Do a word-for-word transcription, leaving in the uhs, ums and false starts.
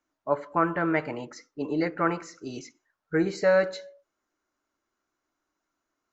of quantum mechanics in electronics is research